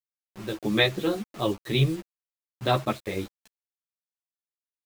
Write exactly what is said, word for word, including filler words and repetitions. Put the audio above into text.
de cometre el crim d'apartheid.